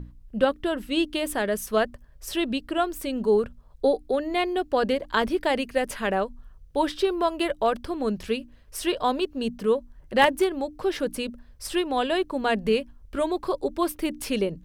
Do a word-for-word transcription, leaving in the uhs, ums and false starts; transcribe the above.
Doctor V K Saraswat, Shri Vikram Singh Gour ও অন্যান্য পদের আধিকারিকরা ছাড়াও পশ্চিমবঙ্গের অর্থমন্ত্রী শ্রী অমিত মিত্র, রাজ্যের মুখ্য সচিব শ্রী মলয় কুমার দে প্রমুখ উপস্থিত ছিলেন।